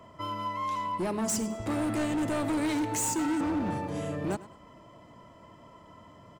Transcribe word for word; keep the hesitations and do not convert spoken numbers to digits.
ja ma siit põgeneda võiksin.